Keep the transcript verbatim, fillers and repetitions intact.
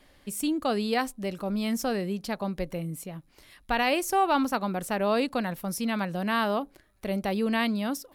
y cinco días del comienzo de dicha competencia. Para eso vamos a conversar hoy con Alfonsina Maldonado, treinta y un años,